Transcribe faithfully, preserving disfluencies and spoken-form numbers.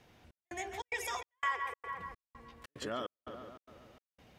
And then pull yourself back. Good job.